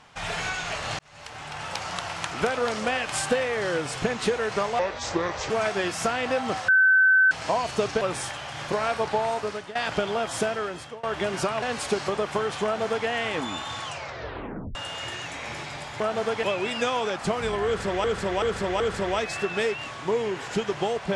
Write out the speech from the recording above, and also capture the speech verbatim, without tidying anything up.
Veteran Matt Stairs, pinch hitter deluxe. That's why they signed him. Off the bench, drive a ball to the gap in left center and score. Gonzalez for the first run of the game. Run of the game. Well, we know that Tony La Russa likes to make moves to the bullpen.